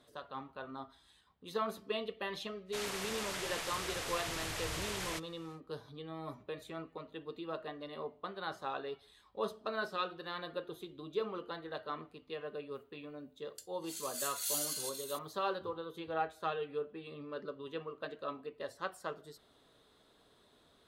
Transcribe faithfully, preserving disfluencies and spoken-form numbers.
सा काम करना जिस तरह बेंच पेंशन दी मिनिमम जो काम की रिक्वायरमेंट है मिनिमम मिनिमम जिन्होंने पेंशन कॉन्ट्रीब्यूटिवा कहते हैं वो पंद्रह साल है। उस पंद्रह साल के दौरान अगर तुम दूजे मुल्कों जो काम किया होगा यूरोपीय यूनियन वो भी तुहाडा काउंट हो जाएगा। मिसाल के तौर पर तुम अगर अठ साल यूरोपीय मतलब दूजे मुल्कों काम किया सत्त साल